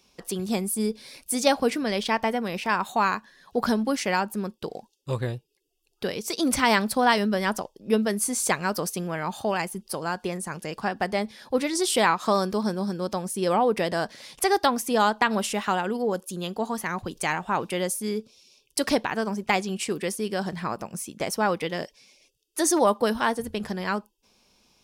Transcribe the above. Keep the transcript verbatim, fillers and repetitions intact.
今天是直接回去马来西亚待在马来西亚的话，我可能不会学到这么多。 OK， 对，是阴差阳错啦，原本要走原本是想要走新闻，然后后来是走到电商这一块， but then 我觉得是学了很多很多很多东西，然后我觉得这个东西哦，当我学好了，如果我几年过后想要回家的话，我觉得是就可以把这个东西带进去，我觉得是一个很好的东西。 That's why 我觉得这是我的规划，在这边可能要